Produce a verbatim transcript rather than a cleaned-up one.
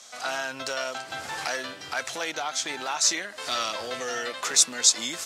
And uh, I, I played actually last year uh, over Christmas Eve.